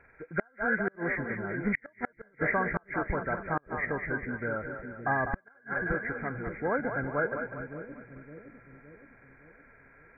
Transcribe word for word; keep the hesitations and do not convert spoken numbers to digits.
That is a little issue now. You can still type in the song pop report dot com, it'll still take you there. Uh, but now you can search for Sons of the Floyd and what...